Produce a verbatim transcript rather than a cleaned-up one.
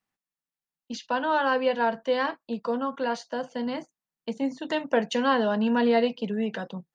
Hispano-arabiar artea ikonoklasta zenez, ezin zuten pertsona edo animaliarik irudikatu.